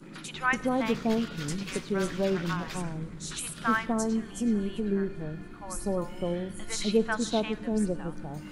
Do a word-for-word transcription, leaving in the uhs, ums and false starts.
She tried, she tried to thank him, but she was waving her eyes. She signed to me to leave her, poor soul, as if she felt ashamed of herself.